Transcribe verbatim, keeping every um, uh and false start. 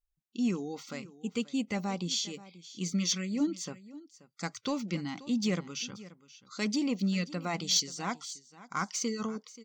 Иоффе и такие товарищи из межрайонцев, как Товбина и Дербышев. Входили в нее товарищи Закс, Аксельрод,